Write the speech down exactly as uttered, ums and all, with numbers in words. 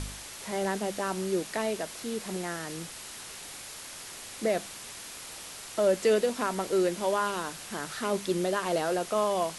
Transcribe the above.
ใช้ร้านประจำอยู่ใกล้กับที่ทำงาน แบบเออเจอด้วยความบังเอิญเพราะว่าหาข้าวกินไม่ได้แล้ว แล้วก็